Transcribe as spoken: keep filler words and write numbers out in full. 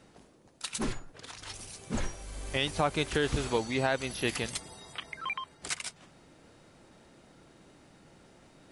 Ain't talking churches, but we having chicken.